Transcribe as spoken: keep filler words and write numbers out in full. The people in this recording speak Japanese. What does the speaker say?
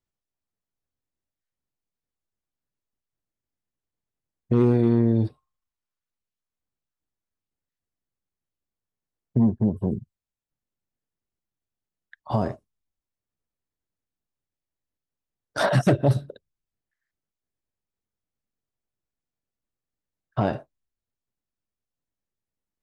ええ、うん、うん、うん。はい。はい。